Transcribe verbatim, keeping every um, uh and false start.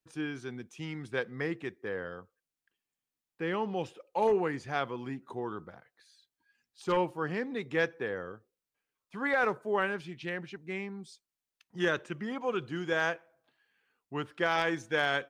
and the teams that make it there, they almost always have elite quarterbacks. So for him to get there, three out of four N F C Championship games, yeah, to be able to do that with guys that